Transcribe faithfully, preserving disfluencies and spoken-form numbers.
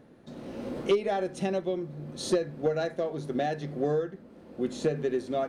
Eight out of ten of them said what I thought was the magic word, which said that is not